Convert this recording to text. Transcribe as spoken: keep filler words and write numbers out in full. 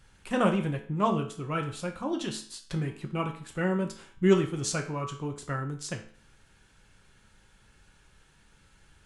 cannot even acknowledge the right of psychologists to make hypnotic experiments merely for the psychological experiment's sake.